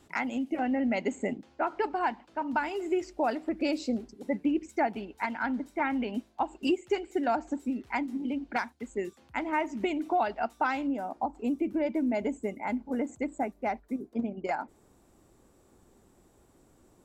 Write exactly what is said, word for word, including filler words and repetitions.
and internal medicine. Doctor Bhatt combines these qualifications with a deep study and understanding of Eastern philosophy and healing practices, and has been called a pioneer of integrative medicine and holistic psychiatry in India.